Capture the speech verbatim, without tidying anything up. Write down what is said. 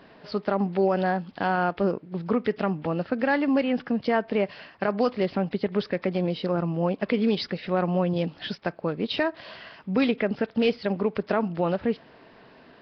у тромбона, в группе тромбонов играли в Мариинском театре, работали в Санкт-Петербургской академии филармонии, академической филармонии Шостаковича, были концертмейстером группы тромбонов.